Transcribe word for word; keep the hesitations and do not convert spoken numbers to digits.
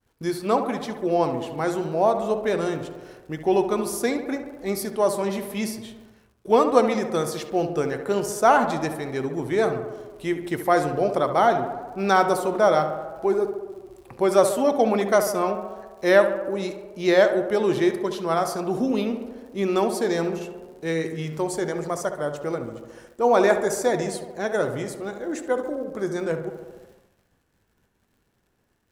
Nisso não critico homens, mas o modus operandi, me colocando sempre em situações difíceis. Quando a militância espontânea cansar de defender o governo, que, que faz um bom trabalho, nada sobrará, pois a, pois a sua comunicação é o, e é o pelo jeito continuará sendo ruim e não seremos, é, e então seremos massacrados pela mídia. Então o alerta é seríssimo, é gravíssimo, né? Eu espero que o presidente da República